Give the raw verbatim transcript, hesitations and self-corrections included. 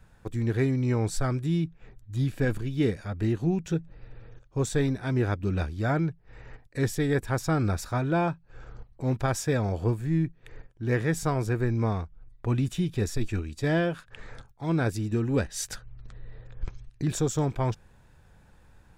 D'une réunion samedi dix février à Beyrouth, Hossein Amir Abdollahian et Seyed Hassan Nasrallah ont passé en revue les récents événements politiques et sécuritaires en Asie de l'Ouest. Ils se sont penchés